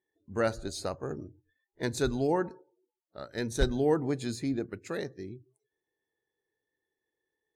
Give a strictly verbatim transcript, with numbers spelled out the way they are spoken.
breast at supper, and said, Lord, uh, and said, Lord, which is he that betrayeth thee?